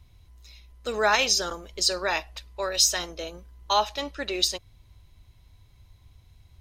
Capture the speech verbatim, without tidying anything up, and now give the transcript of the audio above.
The rhizome is erect or ascending, often producing